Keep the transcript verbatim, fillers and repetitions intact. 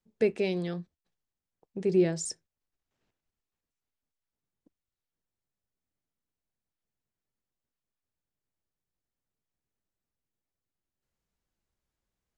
Pequeño, dirías.